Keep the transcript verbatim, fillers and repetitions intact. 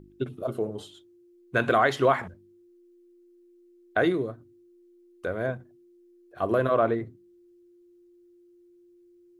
ألف ونص. ده انت لو عايش لوحدك. ايوه. تمام. الله ينور عليك.